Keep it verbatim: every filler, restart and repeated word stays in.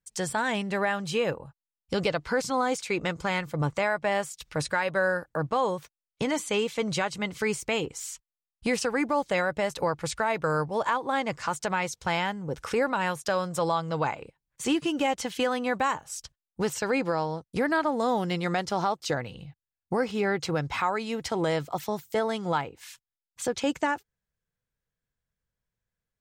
designed around you. You'll get a personalized treatment plan from a therapist, prescriber, or both in a safe and judgment-free space. Your Cerebral therapist or prescriber will outline a customized plan with clear milestones along the way, so you can get to feeling your best. With Cerebral, you're not alone in your mental health journey. We're here to empower you to live a fulfilling life. So take that